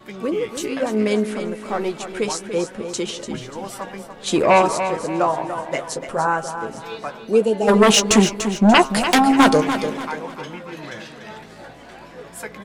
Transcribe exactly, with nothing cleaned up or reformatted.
When the two young men from the college pressed their petition, she asked with a laugh that surprised them whether they wished to knock and muddle.